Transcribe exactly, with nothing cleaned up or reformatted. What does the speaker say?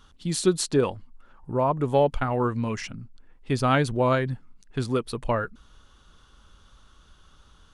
He stood still, robbed of all power of motion, his eyes wide, his lips apart.